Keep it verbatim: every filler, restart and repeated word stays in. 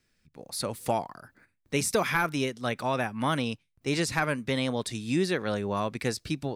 people so far. They still have the like all that money. They just haven't been able to use it really well because people